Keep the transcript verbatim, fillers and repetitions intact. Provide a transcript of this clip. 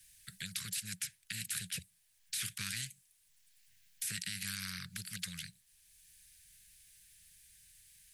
une trottinette électrique sur Paris, c'est égal à beaucoup de danger.